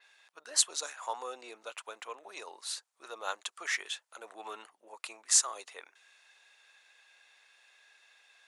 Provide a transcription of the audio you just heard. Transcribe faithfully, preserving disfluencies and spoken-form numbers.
But this was a harmonium that went on wheels, with a man to push it and a woman walking beside him.